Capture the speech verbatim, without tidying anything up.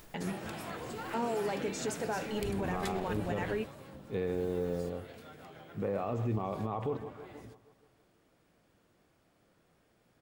And, oh, like it's just about eating whatever you want, whenever you... إيه بقى قصدي مع مع بورت